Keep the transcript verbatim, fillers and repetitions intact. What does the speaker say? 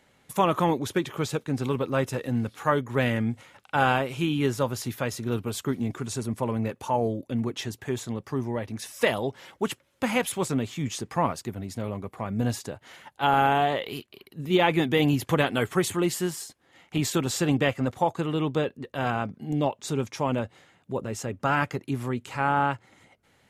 Final comment, we'll speak to Chris Hipkins a little bit later in the programme. Uh, he is obviously facing a little bit of scrutiny and criticism following that poll in which his personal approval ratings fell, which perhaps wasn't a huge surprise given he's no longer Prime Minister. Uh, the argument being he's put out no press releases, he's sort of sitting back in the pocket a little bit, uh, not sort of trying to, what they say, bark at every car.